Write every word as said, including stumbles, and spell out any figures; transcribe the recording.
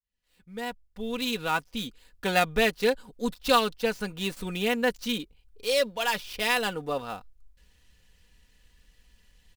में पूरी राती क्लबै च उच्चा-उच्चा संगीत सुनियै नच्ची। एह् बड़ा शैल अनुभव हा।